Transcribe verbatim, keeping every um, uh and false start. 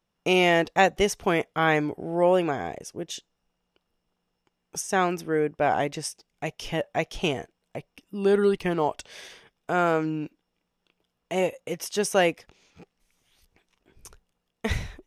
And at this point, I'm rolling my eyes, which sounds rude, but I just, I can't, I can't, I literally cannot. Um, it, it's just like,